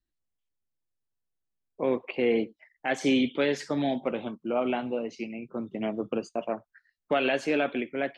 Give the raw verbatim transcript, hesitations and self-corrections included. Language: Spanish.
Ok, así pues como por ejemplo hablando de cine y continuando por esta rama, ¿cuál ha sido la película